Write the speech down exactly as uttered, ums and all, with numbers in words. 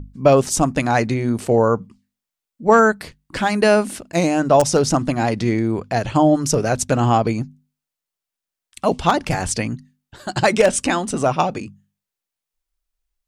both something I do for work, kind of, and also something I do at home. So that's been a hobby. Oh, podcasting, I guess, counts as a hobby.